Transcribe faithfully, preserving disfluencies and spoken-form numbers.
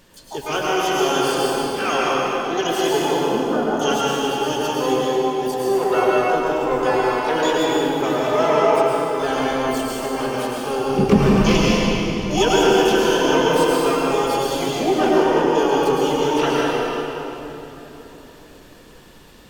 If I lose you guys now, you're going to see the whole judgment is eventually is cool about it, open for about everything about the world, and it's from the game. The other thing that you're going to notice about this is you never will be able to be independent.